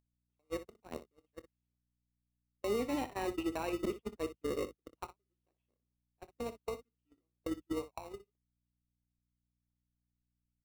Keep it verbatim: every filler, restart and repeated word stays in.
and your compliance matrix. Then you're going to add the evaluation criteria to the top of the section. That's going to focus you on where you are always